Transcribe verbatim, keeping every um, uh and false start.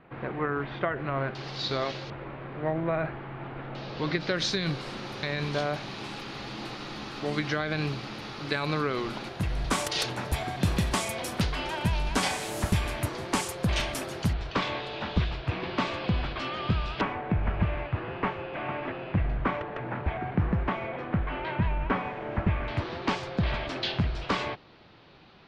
that we're starting on it. So we'll uh, we'll get there soon, and uh, we'll be driving down the road.